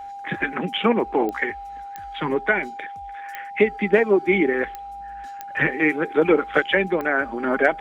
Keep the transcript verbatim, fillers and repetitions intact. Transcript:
non sono poche, sono tante. E ti devo dire, eh, allora facendo una, una